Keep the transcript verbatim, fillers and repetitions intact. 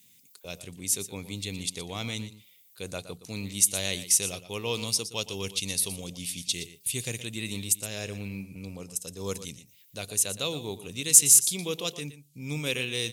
că a trebuit să convingem niște oameni că dacă pun lista aia Excel acolo, nu o să poată oricine să o modifice. Fiecare clădire din lista aia are un număr de ăsta de ordine. Dacă se adaugă o clădire, se schimbă toate numerele